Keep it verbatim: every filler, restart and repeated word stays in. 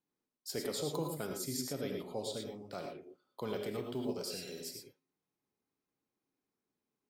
Se casó con Francisca de Hinojosa y Montalvo, con la que no tuvo descendencia.